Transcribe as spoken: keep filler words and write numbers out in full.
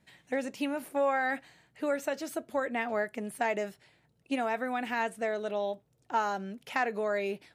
There's a team of four who are such a support network inside of, you know, everyone has their little um, category